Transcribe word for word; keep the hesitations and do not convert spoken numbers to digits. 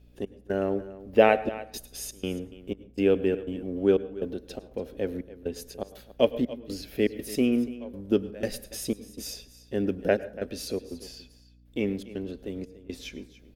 think now that scene in Dear Billy will be at the top of every list of, of people's favorite scene, of the best scenes and the best episodes in Stranger Things history.